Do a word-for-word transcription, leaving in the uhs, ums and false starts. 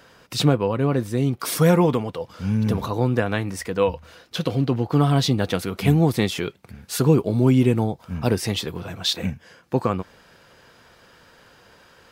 ってしまえば我々全員クソ野郎どもと言っても過言ではないんですけど、うん、ちょっと本当僕の話になっちゃうんですけど、拳王選手すごい思い入れのある選手でございまして、うんうん、僕あの